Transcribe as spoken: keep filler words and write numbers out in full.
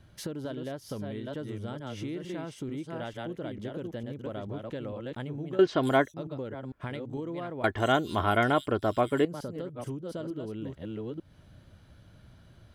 Sir जाल्ल्या सम्मेलच्या झुजांत शेरशाह सूरीक राजपूत राज्यकर्त्यांनी पराभूत केलो आनी मुघल सम्राट अकबर हाणें गोरवार वाठारांत महाराणा प्रतापाकडेन सतत झूज चालू दवरलें.